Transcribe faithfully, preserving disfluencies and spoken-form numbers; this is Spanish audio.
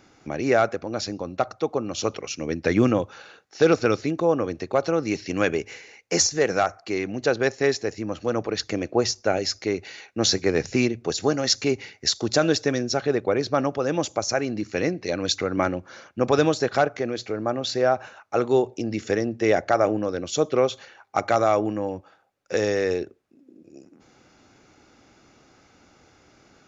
María, te pongas en contacto con nosotros, noventa y uno, cero cero cinco, noventa y cuatro, diecinueve. Es verdad que muchas veces decimos, bueno, pues es que me cuesta, es que no sé qué decir. Pues bueno, es que escuchando este mensaje de Cuaresma no podemos pasar indiferente a nuestro hermano. No podemos dejar que nuestro hermano sea algo indiferente a cada uno de nosotros, a cada uno... Eh,